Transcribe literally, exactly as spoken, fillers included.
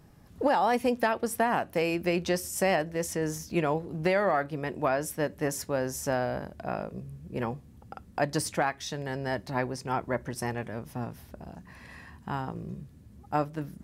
Well, I think that was that. They they just said this is, you know, their argument was that this was, uh, um, you know, a distraction and that I was not representative of, uh, um, of the